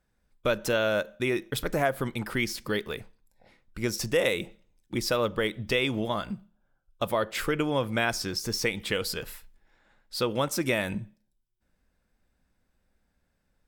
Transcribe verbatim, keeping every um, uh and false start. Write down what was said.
But uh, the respect I have for him increased greatly, because today we celebrate day one of our Triduum of Masses to Saint Joseph. So once again,